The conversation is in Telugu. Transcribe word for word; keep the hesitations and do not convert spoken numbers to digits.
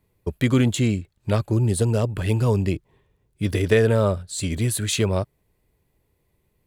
నొప్పి గురించి నాకు నిజంగా భయంగా ఉంది. ఇదేదైనా సీరియస్ విషయమా?